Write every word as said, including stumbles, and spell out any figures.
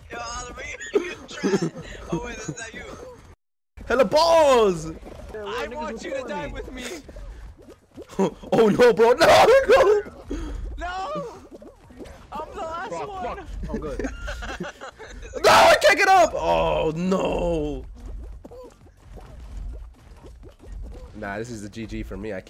Yo, Oliver, you tried. Oh wait, that's not you. Hella balls! Yeah, I want you to die me. with me. Oh no, bro! No, no! No! I'm the last fuck, one. Fuck. I'm good. No, I can't get up! Oh no! Nah, this is a G G for me. I can't.